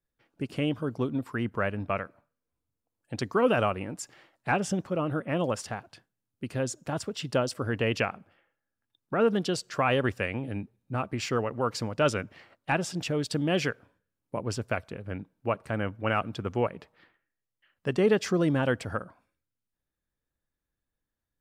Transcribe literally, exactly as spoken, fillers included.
became her gluten-free bread and butter. And to grow that audience, Addison put on her analyst hat, because that's what she does for her day job. Rather than just try everything and not be sure what works and what doesn't, Addison chose to measure what was effective and what kind of went out into the void. The data truly mattered to her.